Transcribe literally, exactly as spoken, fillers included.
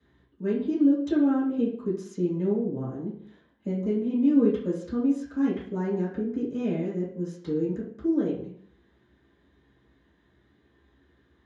When he looked around, he could see no one, and then he knew it was Tommy's kite flying up in the air that was doing the pulling.